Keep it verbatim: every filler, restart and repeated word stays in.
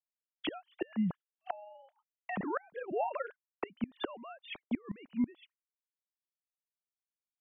Justin, Paul, and Rabbit Waller, thank you so much. You're making this